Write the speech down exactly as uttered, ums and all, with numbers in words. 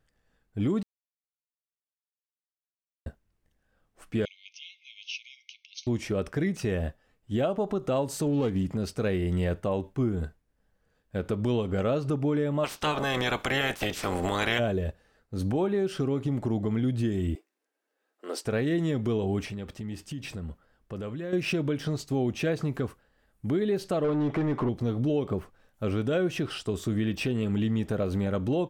Люди в первый день на вечеринке по случаю открытия я попытался уловить настроение толпы. Это было гораздо более масштабное мероприятие, чем в Монреале, с более широким кругом людей. Настроение было очень оптимистичным. Подавляющее большинство участников были сторонниками крупных блоков, ожидающих, что с увеличением лимита размера блока